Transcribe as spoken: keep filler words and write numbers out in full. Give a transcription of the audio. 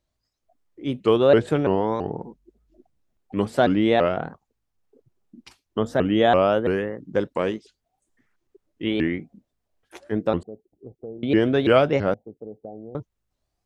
Y todo eso no, no salía, no salía de- del país. Y entonces estoy viviendo ya desde hace tres años